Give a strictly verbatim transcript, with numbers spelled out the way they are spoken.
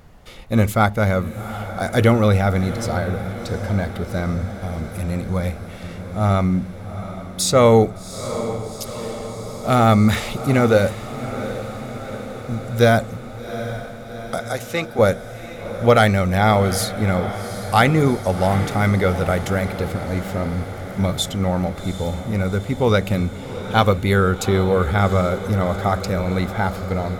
And in fact, I have, I, I don't really have any desire to, to connect with them um, in any way. Um, so, um, you know, the that I, I think what what I know now is, you know, I knew a long time ago that I drank differently from most normal people. You know, the people that can have a beer or two or have a, you know, a cocktail and leave half of it on